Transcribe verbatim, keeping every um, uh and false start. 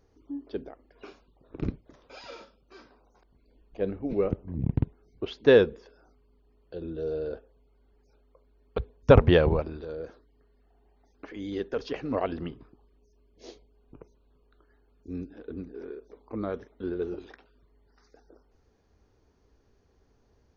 جدا. كان هو أستاذ التربية وال في ترشيح المعلمين. قلنا